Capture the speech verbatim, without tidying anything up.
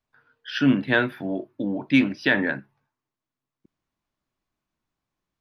顺天府武定县人。